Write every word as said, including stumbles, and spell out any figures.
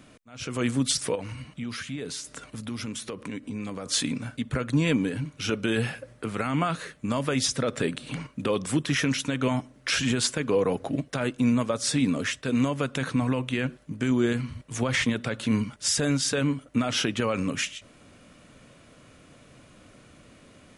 Nasze województwo już jest w dużym stopniu innowacyjne i pragniemy, żeby w ramach nowej strategii do dwa tysiące trzydziestego roku ta innowacyjność, te nowe technologie były właśnie takim sensem naszej działalności.